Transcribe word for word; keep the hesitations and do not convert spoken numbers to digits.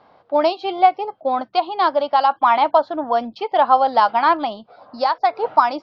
पुणे जिल्ह्यातील कोणत्याही नागरिकाला पाण्यापासून वंचित राहावं लागणार नाही यासाठी पाणी